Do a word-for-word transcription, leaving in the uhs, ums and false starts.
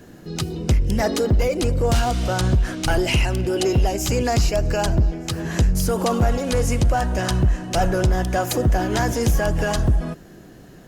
Na today niko hapa, alhamdulillah sina shaka. So kwamba nimezipata, bado natafuta nazisaka.